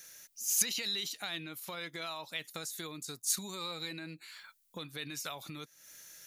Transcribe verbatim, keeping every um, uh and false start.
sicherlich eine Folge auch etwas für unsere Zuhörerinnen und wenn es auch nur